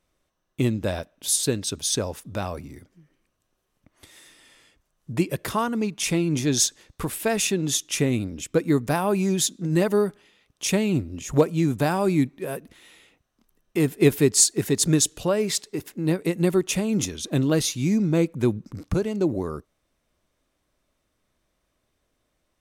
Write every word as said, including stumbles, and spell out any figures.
in that sense of self-value. The economy changes, professions change, but your values never change. What you value, uh, if if it's if it's misplaced, if ne- it never changes unless you make the put in the work